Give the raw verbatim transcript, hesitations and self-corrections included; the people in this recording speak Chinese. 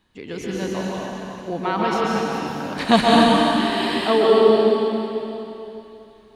觉就是那种我妈会喜欢的。呃，我